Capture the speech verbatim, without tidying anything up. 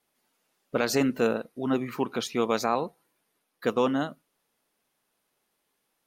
Presenta una bifurcació basal que dóna.